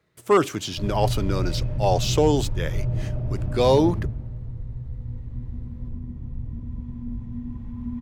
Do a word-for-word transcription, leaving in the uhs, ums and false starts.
First, which is also known as All Souls Day, would go to